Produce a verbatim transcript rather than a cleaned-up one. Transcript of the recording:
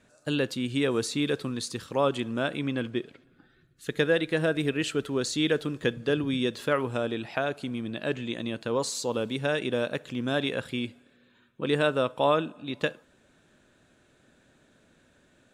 التي هي وسيلة لاستخراج الماء من البئر، فكذلك هذه الرشوة وسيلة كالدلو يدفعها للحاكم من أجل أن يتوصل بها إلى أكل مال أخيه، ولهذا قال لتأ